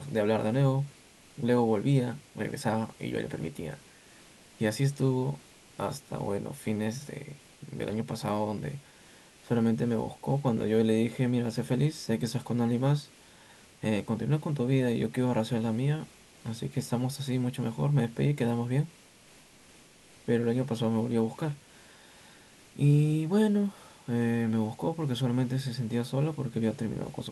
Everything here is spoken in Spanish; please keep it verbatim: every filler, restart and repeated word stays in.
de hablar de nuevo, luego volvía, regresaba y yo le permitía. Y así estuvo hasta, bueno, fines de, del año pasado, donde solamente me buscó cuando yo le dije, mira, sé feliz, sé que estás con alguien más, eh, continúa con tu vida y yo quiero hacer la mía, así que estamos así mucho mejor, me despedí, quedamos bien, pero el año pasado me volvió a buscar. Y bueno, eh, me buscó porque solamente se sentía solo porque había terminado con su